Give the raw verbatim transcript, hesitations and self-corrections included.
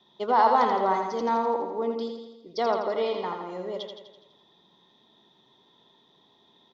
reba abana banjye naho ubundi iby'abagore ni amayobera